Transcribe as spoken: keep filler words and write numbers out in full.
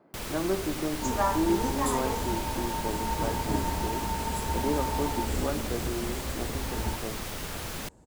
Number taken is three three one two three seven five nine six. The date of birth is one February nineteen seventy-seven.